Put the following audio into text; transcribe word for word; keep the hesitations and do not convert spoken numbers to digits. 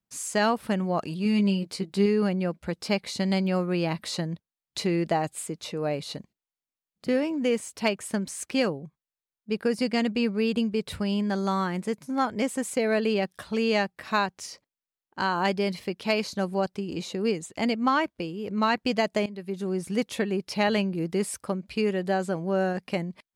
self and what you need to do and your protection and your reaction to that situation. Doing this takes some skill because you're going to be reading between the lines. It's not necessarily a clear-cut uh, identification of what the issue is. And it might be. It might be that the individual is literally telling you this computer doesn't work and